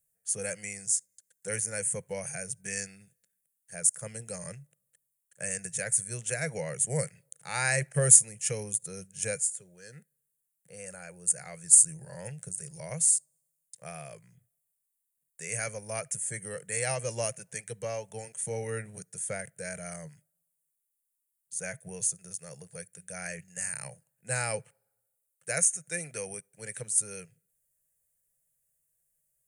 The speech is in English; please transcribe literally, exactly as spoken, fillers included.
So that means Thursday Night Football has been, has come and gone, and the Jacksonville Jaguars won. I personally chose the Jets to win, and I was obviously wrong because they lost. Um, they have a lot to figure out. They have a lot to think about going forward with the fact that um, Zach Wilson does not look like the guy now. Now, that's the thing, though, when it comes to